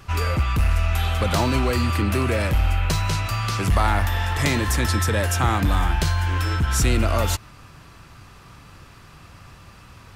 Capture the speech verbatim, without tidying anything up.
Yeah. But the only way you can do that is by paying attention to that timeline, seeing the ups.